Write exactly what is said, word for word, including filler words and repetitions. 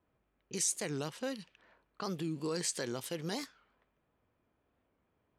I stedet for. Kan du gå i stedet for meg?